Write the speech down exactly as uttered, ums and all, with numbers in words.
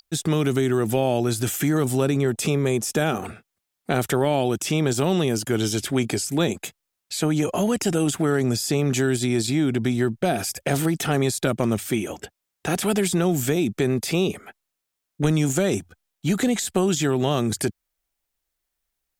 The biggest motivator of all is the fear of letting your teammates down. After all, a team is only as good as its weakest link, so you owe it to those wearing the same jersey as you to be your best every time you step on the field. That's why there's no vape in team. When you vape, you can expose your lungs to